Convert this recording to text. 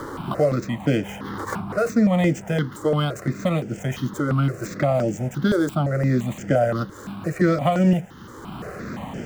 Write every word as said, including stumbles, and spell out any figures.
quality fish. First thing we need to do before we actually fillet the fish is to remove the scales, and to do this I'm going to use a scaler. If you're at home,